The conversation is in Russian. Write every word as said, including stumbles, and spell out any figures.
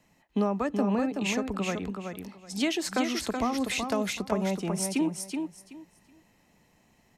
Но об этом Но мы, об этом еще, мы поговорим. еще поговорим. Здесь же скажу, Здесь что, что Павлов считал, что понятие инстинкт